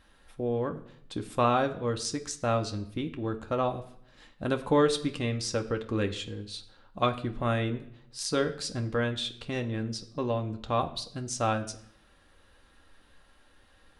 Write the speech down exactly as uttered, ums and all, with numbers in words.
four to five or six thousand feet were cut off, and of course became separate glaciers, occupying cirques and branch canyons along the tops and sides.